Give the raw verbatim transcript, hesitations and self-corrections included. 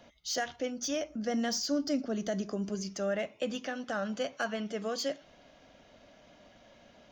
Charpentier venne assunto in qualità di compositore e di cantante avente voce